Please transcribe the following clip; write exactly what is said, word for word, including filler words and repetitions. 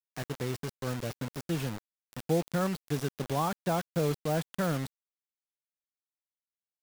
as a basis for investment decisions. For full terms, visit theblock dot co slash terms